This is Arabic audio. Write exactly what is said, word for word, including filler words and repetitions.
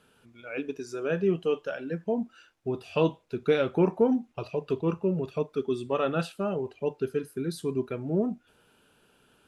علبة الزبادي وتقعد تقلبهم، وتحط ك- كركم، هتحط كركم وتحط كزبرة ناشفة وتحط فلفل اسود وكمون.